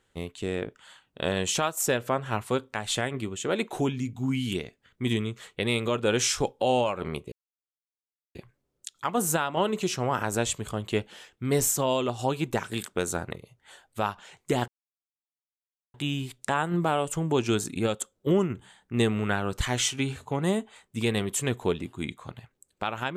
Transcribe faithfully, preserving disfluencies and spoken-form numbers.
که شاید صرفا حرفای قشنگی باشه ولی کلیگوییه، میدونین؟ یعنی انگار داره شعار میده. اما زمانی که شما ازش میخوان که مثالهای دقیق بزنه و دقیقاً براتون با جزئیات اون نمونه رو تشریح کنه، دیگه نمیتونه کلیگویی کنه. برای همین